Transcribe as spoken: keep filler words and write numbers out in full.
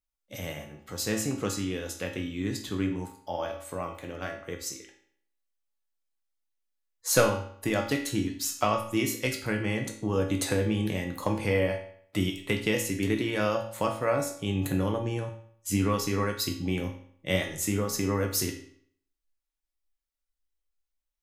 and processing procedures that they use to remove oil from canola and rapeseed. So the objectives of this experiment were determine and compare the digestibility of phosphorus in canola meal, zero zero rapeseed meal, and zero zero rapeseed.